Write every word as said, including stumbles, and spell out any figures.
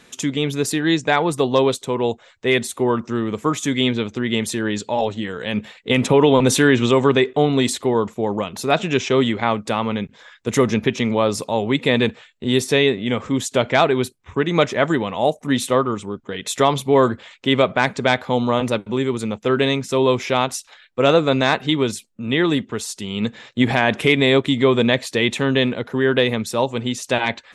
two games of the series, that was the lowest total they had scored through the first two games of a three-game series all year. And in total, when the series was over, they only scored four runs. So that should just show you how dominant the Trojan pitching was all weekend. And you say, you know, who stuck out? It was pretty much everyone. All three starters were great. Stromsborg gave up back-to-back home runs. I believe it was in the third inning, solo shots. But other than that, he was nearly pristine. You had Caden Aoki go the next day, turned in a career day himself, and he stacked